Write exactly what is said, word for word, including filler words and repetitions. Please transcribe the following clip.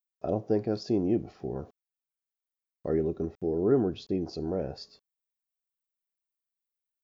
I don't think I've seen you before. Are you looking for a room or just needing some rest?